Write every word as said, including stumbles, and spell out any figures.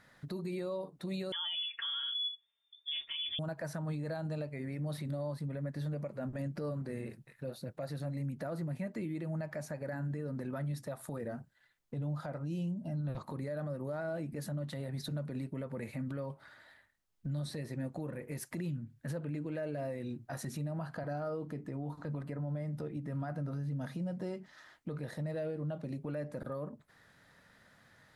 Tú que yo, tú y yo, una casa muy grande en la que vivimos y no simplemente es un departamento donde los espacios son limitados. Imagínate vivir en una casa grande donde el baño esté afuera, en un jardín, en la oscuridad de la madrugada y que esa noche hayas visto una película, por ejemplo, no sé, se me ocurre, Scream, esa película, la del asesino enmascarado que te busca en cualquier momento y te mata. Entonces imagínate lo que genera ver una película de terror